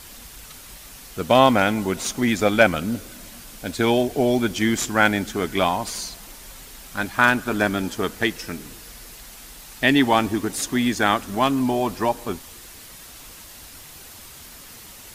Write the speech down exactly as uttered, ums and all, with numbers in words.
The barman would squeeze a lemon until all the juice ran into a glass and hand the lemon to a patron. Anyone who could squeeze out one more drop of